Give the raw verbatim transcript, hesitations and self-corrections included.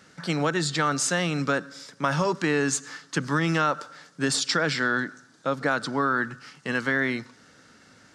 What is John saying? But my hope is to bring up this treasure of God's word in a very